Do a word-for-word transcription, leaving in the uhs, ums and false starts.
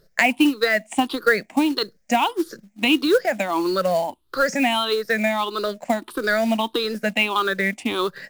I think that's such a great point that dogs, they do have their own little personalities and their own little quirks and their own little things that they want to do too.